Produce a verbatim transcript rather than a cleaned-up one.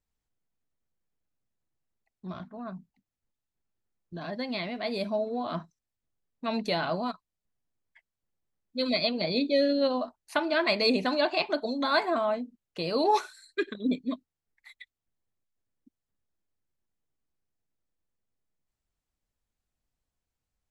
Mệt đúng không? Đợi tới ngày mấy bả về hưu quá à. Mong chờ quá à. Nhưng mà em nghĩ chứ, sóng gió này đi thì sóng gió khác nó cũng tới thôi, kiểu.